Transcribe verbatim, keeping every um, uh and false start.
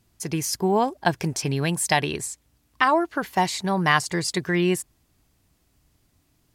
School of Continuing Studies. Our professional master's degrees